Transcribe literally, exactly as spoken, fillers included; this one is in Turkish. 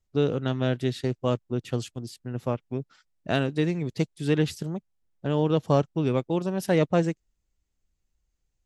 önem vereceği şey farklı, çalışma disiplini farklı. Yani dediğin gibi tek düzeleştirmek hani orada farklı oluyor. Bak orada mesela yapay zeka